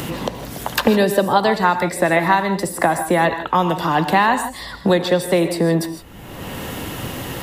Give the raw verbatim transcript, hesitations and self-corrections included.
you know, some other topics that I haven't discussed yet on the podcast, which you'll stay tuned